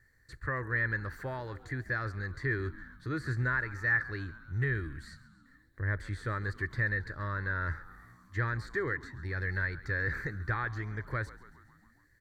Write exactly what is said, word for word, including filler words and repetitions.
program in the fall of two thousand two, so this is not exactly news. Perhaps you saw Mister Tennant on uh, Jon Stewart the other night, uh, dodging the question.